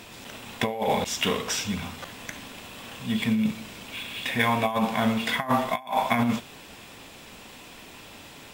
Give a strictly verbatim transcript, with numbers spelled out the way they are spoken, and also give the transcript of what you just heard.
dull strokes, you know. You can tell now I'm carved out, I'm